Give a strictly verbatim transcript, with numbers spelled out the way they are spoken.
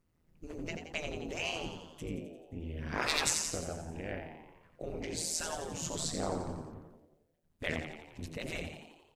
Independente de raça da mulher, condição social, peraí, de T V.